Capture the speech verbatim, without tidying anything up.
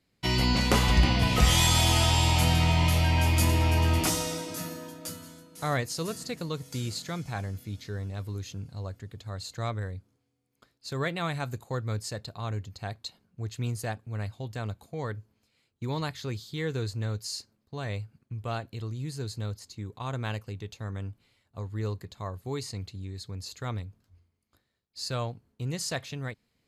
Alright, so let's take a look at the strum pattern feature in Evolution Electric Guitar Strawberry. So right now I have the chord mode set to auto detect, which means that when I hold down a chord, you won't actually hear those notes play, but it'll use those notes to automatically determine a real guitar voicing to use when strumming. So in this section, right,